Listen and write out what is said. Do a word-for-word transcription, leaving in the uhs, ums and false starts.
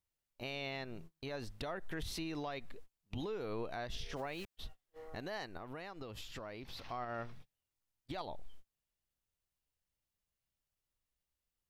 and he has darker sea like blue as stripes, and then around those stripes are yellow.